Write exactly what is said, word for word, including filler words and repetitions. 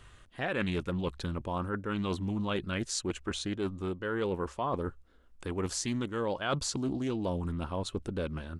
Had any of them looked in upon her during those moonlight nights which preceded the burial of her father, they would have seen the girl absolutely alone in the house with the dead man.